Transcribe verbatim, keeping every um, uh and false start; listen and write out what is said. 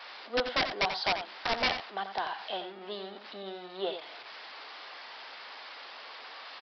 Wilfred Lawson, Ahmad Mata, and Lee Yi Yan.